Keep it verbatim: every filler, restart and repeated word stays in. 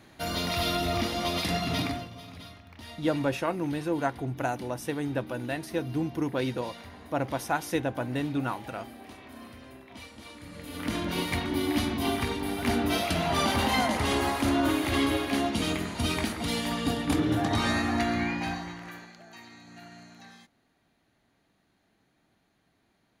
I amb això només haurà comprat la seva independència d'un proveïdor, per passar a ser dependent d'un altre.